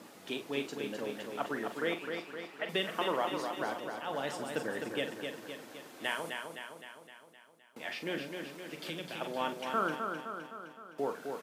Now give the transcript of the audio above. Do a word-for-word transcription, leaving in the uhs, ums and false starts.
gateway to the Middle and Upper Euphrates, had been Hammurabi's fragile ally since the very beginning. Now, now, now, now, now, now, Ashurnusir, the king of Babylon, turned toward